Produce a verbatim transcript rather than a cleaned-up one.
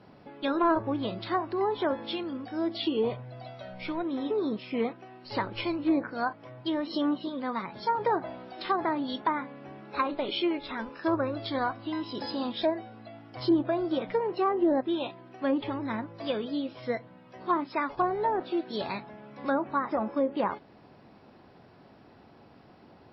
由乐福演唱多首知名歌曲，如你你群、小春日和、有星星的晚上等。唱到一半，台北市长柯文哲惊喜现身，气氛也更加热烈。围城南有意思，画下欢乐句点。文化总会表